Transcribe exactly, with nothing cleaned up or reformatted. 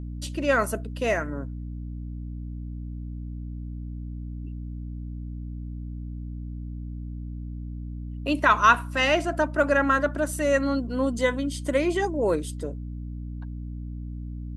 de criança pequena? Então, a festa está programada para ser no, no dia vinte e três de agosto.